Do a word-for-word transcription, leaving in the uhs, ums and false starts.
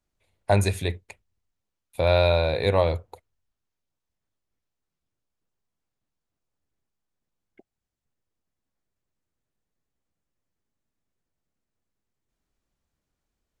هانز فليك. فايه رايك؟